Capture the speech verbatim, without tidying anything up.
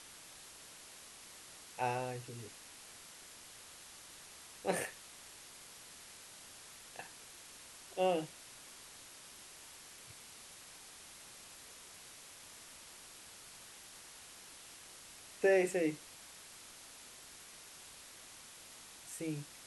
Ah, entendi. Ah, sei, sei. Sim.